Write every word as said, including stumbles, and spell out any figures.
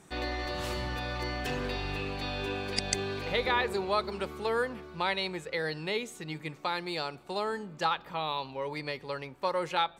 Hey guys, and welcome to Phlearn. My name is Aaron Nace, and you can find me on Phlearn dot com, where we make learning Photoshop